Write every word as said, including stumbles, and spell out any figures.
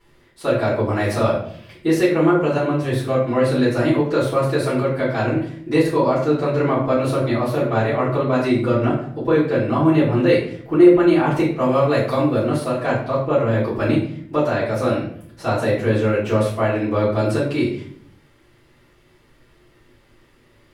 सरकारको भनाइ छ। यसै क्रममा प्रधानमन्त्री स्कट मोरिसनले चाहिँ उक्त स्वास्थ्य सङ्कटका कारण देशको अर्थतन्त्रमा पर्न सक्ने असरबारे अड्कलबाजी गर्न उपयुक्त नहुने भन्दै कुनै पनि आर्थिक प्रभावलाई कम गर्न सरकार तत्पर रहेको पनि बताएका छन्। साथै ट्रेजरर जर्ज फ्राइडेनबर्ग भन्छन् कि